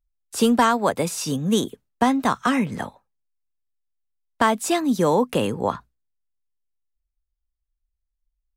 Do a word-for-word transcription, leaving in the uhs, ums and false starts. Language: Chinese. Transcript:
请把我的行李搬到二楼。把酱油给我。